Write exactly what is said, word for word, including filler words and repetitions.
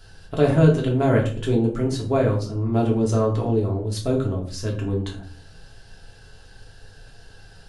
"But I heard that a marriage between the Prince of Wales and Mademoiselle d'Orléans was spoken of," said De Winter.